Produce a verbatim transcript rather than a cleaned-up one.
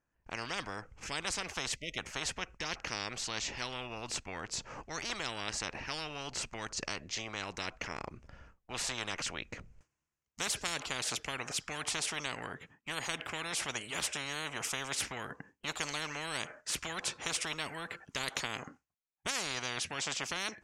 And remember, find us on Facebook at facebook.com slash helloworldsports or email us at helloworldsports at gmail dot com. We'll see you next week. This podcast is part of the Sports History Network, your headquarters for the yesteryear of your favorite sport. You can learn more at sports history network dot com. Hey there, sports history fan.